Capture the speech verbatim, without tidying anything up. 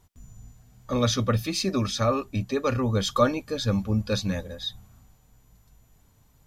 En la superfície dorsal hi té berrugues còniques amb puntes negres.